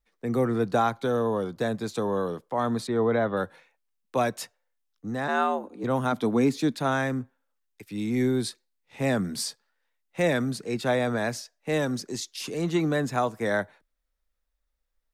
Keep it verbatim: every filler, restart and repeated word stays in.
than go to the doctor or the dentist or the pharmacy or whatever. But now you don't have to waste your time if you use Hims. Hims, H I M S, Hims is changing men's healthcare